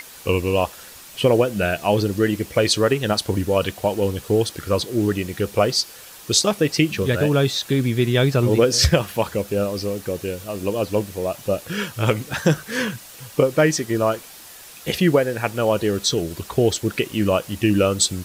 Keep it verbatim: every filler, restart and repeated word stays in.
blah, blah, blah, blah. So when I went there, I was in a really good place already, and that's probably why I did quite well in the course, because I was already in a good place. The stuff they teach on you there... You had all those Scooby videos. All those, oh, fuck off, yeah, that was, oh god, yeah, that was long, that was long before that, but... Um, but basically, like, if you went and had no idea at all, the course would get you, like, you do learn some